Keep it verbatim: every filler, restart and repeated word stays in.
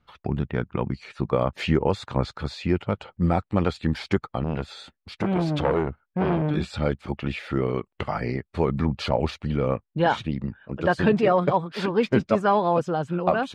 oder der, glaube ich, sogar vier Oscars kassiert hat, merkt man das dem Stück an. Das Stück mhm. ist toll mhm. und ist halt wirklich für drei Vollblut-Schauspieler ja. geschrieben. Und da könnt ihr auch, auch so richtig die Sau rauslassen, oder?